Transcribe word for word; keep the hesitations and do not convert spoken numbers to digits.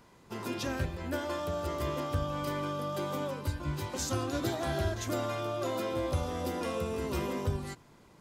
Uncle Jack knows the song of the hedgerow.